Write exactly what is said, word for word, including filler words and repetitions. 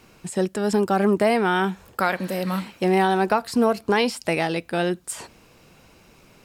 sõltuvus on karm teema. Karm teema. Ja me oleme kaks noort naist tegelikult.